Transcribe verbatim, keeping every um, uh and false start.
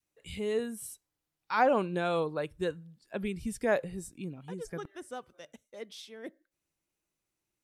his, I don't know, like the, I mean, he's got his, you know, he's I just got. Looked this up with the Ed Sheeran